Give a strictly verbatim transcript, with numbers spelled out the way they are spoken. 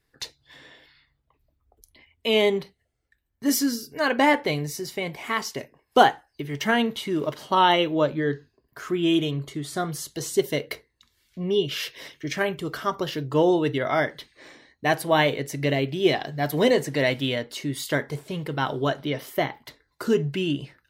And this is not a bad thing. This is fantastic. But if you're trying to apply what you're creating to some specific niche, if you're trying to accomplish a goal with your art, that's why it's a good idea. That's when it's a good idea to start to think about what the effect could be